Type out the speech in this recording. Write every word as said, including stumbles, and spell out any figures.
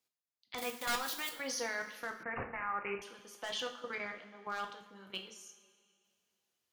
An acknowledgement reserved for personalities with a special career in the world of movies.